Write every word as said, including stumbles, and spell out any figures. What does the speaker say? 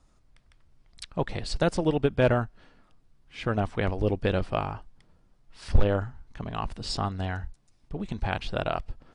Okay, so that's a little bit better. Sure enough, we have a little bit of uh, flare coming off the sun there, but we can patch that up.